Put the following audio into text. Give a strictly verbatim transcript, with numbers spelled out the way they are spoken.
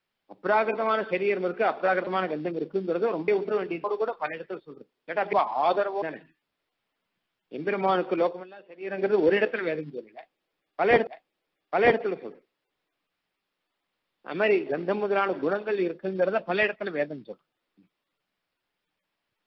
அப்ராகிருதமான சரீரம் இருக்கு, அப்ராகிருதமான கந்தம் இருக்குங்கிறத ரொம்ப விட்டுற வேண்டியதோடு கூட பல இடத்துல சொல்றது. கேட்டா அப்ப ஆதரவோ தானே எம்பெருமானுக்கு லோகமெல்லாம் சரீரங்கிறது ஒரு இடத்துல வேதம் சொல்லல, பல இடத்துல பல இடத்துல சொல்றது. அது மாதிரி கந்தம் முதலான குணங்கள் இருக்குங்கிறத பல இடத்துல வேதம் சொல்றது.